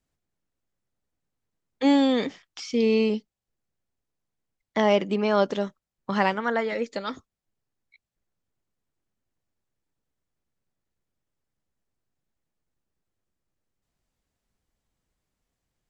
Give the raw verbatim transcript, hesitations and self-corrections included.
Mm, sí. A ver, dime otro. Ojalá no me lo haya visto, ¿no?